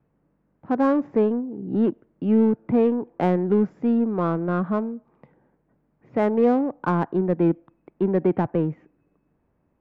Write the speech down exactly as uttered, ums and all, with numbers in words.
Parga Singh, Ip Yiu Tung, and Lucy Ratnammah Samuel are in the in the database.